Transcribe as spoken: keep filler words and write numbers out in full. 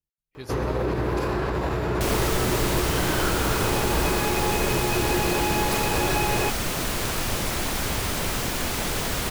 His